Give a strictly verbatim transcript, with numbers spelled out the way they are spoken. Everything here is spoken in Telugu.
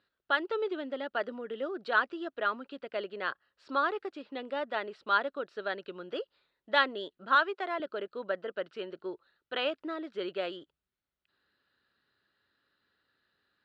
పంతొమ్మిది వందల పదమూడులో జాతీయ ప్రాముఖ్యత కలిగిన స్మారక చిహ్నంగా దాని స్మారకోత్సవానికి ముందే, దాన్ని భావితరాల కొరకు భద్రపరిచేందుకు ప్రయత్నాలు జరిగాయి.